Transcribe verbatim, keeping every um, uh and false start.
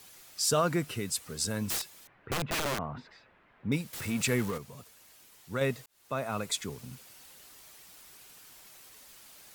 Saga Kids presents P J Asks, Meet P J Robot. Read by Alex Jordan.